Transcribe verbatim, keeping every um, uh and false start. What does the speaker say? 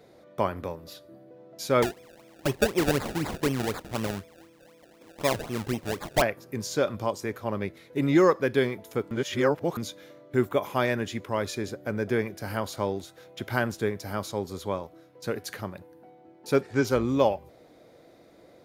buying bonds. So I think we're going to see stimulus coming faster than people expect in certain parts of the economy. In Europe, they're doing it for the Europeans who've got high energy prices, and they're doing it to households. Japan's doing it to households as well. So it's coming. So there's a lot